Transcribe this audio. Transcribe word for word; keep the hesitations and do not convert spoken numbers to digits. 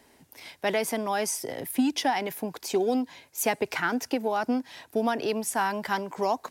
Weil da ist ein neues Feature, eine Funktion sehr bekannt geworden, wo man eben sagen kann, Grok